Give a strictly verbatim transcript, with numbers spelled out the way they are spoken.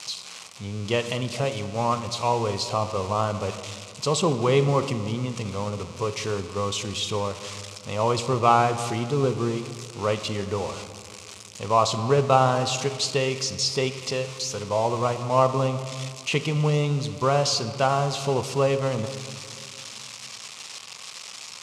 You can get any cut you want, it's always top of the line, but it's also way more convenient than going to the butcher or grocery store. They always provide free delivery right to your door. They have awesome ribeyes, strip steaks, and steak tips that have all the right marbling, chicken wings, breasts, and thighs full of flavor, and